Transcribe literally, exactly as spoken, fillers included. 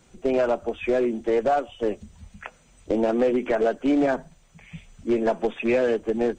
tenga la posibilidad de integrarse en América Latina y en la posibilidad de tener